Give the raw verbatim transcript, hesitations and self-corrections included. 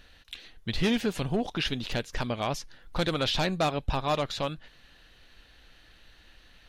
Mit Hilfe von Hochgeschwindigkeitskameras konnte man das scheinbare Paradoxon